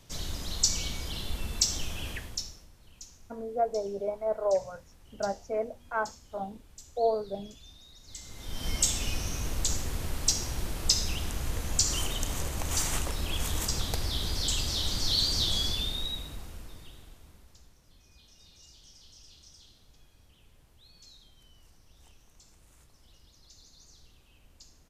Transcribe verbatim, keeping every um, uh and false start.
Amiga de Irene Roberts, Rachel Aston Holden.